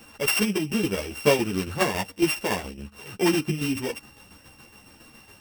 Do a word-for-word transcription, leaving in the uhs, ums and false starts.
A single duvet folded in half is fine, or you can use what